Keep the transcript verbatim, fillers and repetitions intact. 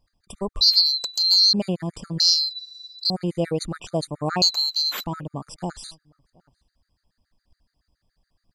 Many items. Only there is much less variety. Find amongst us.